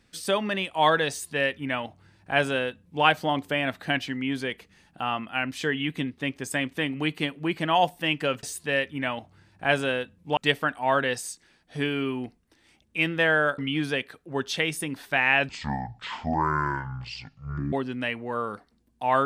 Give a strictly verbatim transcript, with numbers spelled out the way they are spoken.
So many artists that, you know, as a lifelong fan of country music, um, I'm sure you can think the same thing. We can we can all think of that, you know, as a different artists who in their music were chasing fads or trends more than they were art.